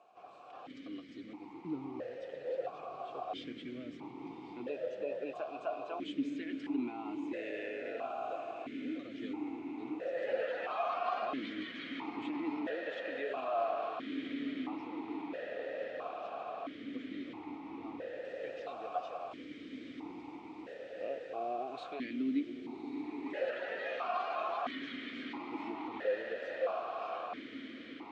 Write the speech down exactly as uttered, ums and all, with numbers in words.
تحلقتي ما قلت لا والله شاف شي واسع هذاك انت انت انت واش مستعد تخدم مع سي راه جاو واش عندي هذا الشكل ديال وصفي العلودي